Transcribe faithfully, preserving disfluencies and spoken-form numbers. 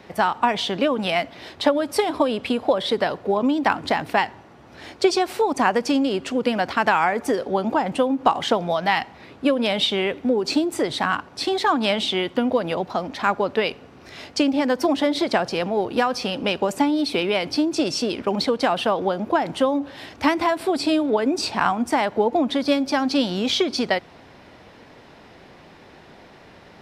造二十六年，成为最后一批获释的国民党战犯。这些复杂的经历注定了他的儿子文冠中饱受磨难。幼年时母亲自杀，青少年时蹲过牛棚插过队。今天的纵深视角节目邀请美国三一学院经济系荣休教授文冠中，谈谈父亲文强在国共之间将近一世纪的。